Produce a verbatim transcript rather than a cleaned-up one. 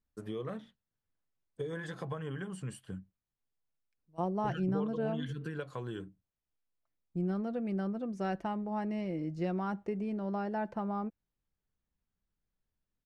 diyorlar. Ve öylece kapanıyor biliyor musun üstü? Vallahi Çocuk orada onu inanırım. yaşadığıyla kalıyor. İnanırım inanırım. Zaten bu hani cemaat dediğin olaylar tamam